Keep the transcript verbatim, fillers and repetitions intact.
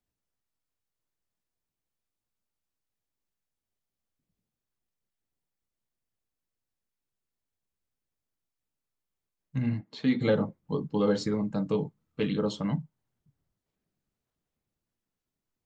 Mm, sí, claro, pu- pudo haber sido un tanto peligroso, ¿no?